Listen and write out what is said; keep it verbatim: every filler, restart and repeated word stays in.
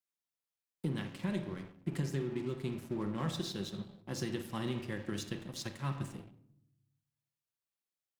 in that category because they would be looking for narcissism as a defining characteristic of psychopathy.